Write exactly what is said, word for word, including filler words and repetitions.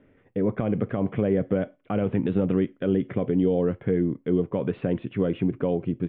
it will kind of become clear. But I don't think there's another elite club in Europe who, who have got the same situation with goalkeepers